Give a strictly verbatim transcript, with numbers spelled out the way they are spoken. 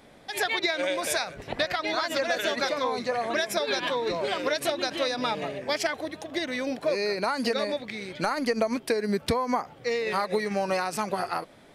Nza kujyana umusa reka mubaze buretse ugatoya buretse ugatoya buretse ugatoya mama washaka kubwira uyu mukobwa eh nanjye nanjye ndamutera imitoma ntago uyu muntu yaza ngo